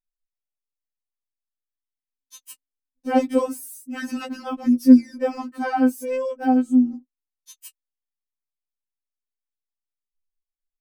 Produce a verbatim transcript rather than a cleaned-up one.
Traitos, mas na democracia, democracia, o Brasil.